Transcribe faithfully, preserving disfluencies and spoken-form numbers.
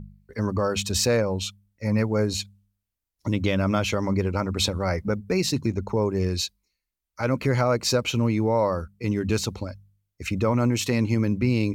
in regards to sales. And it was, and again, I'm not sure I'm going to get it one hundred percent right, but basically the quote is, I don't care how exceptional you are in your discipline. If you don't understand human beings,